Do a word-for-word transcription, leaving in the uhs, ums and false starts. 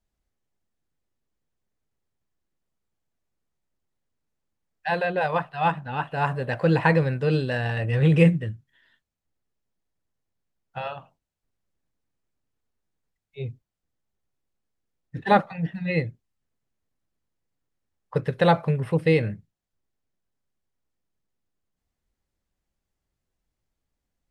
لا لا لا، واحدة واحدة واحدة واحدة، ده كل حاجة من دول آه، جميل جدا. اه. ايه؟ بتلعب كونج فو فين؟ كنت بتلعب كونج فو فين؟